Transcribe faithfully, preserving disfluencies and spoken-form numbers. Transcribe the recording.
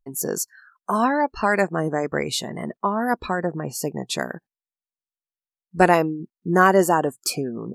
experiences are a part of my vibration and are a part of my signature, but I'm not as out of tune